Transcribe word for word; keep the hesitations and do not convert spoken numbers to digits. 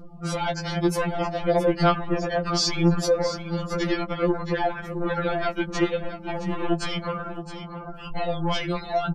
Right hand is like every count is ever seen before. The yellow cat, where I have the deal, if you go deeper, all right on.